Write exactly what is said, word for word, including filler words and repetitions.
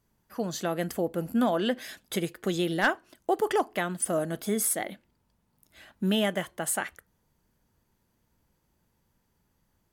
Aktionslagen två punkt noll, tryck på gilla och på klockan för notiser. Med detta sagt